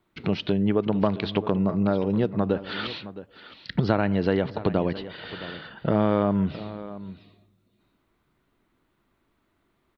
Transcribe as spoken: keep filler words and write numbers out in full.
Потому что ни в одном банке столько нет, надо заранее заявку подавать.